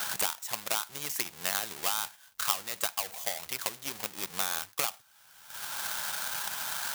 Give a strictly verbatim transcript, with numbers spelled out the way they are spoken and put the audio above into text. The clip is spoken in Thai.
จะชำระหนี้สินนะฮะหรือว่าเขาเนี่ยจะเอาของที่เขายืมคนอื่นมากลับ